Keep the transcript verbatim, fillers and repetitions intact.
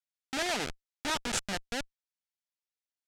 No, not this method.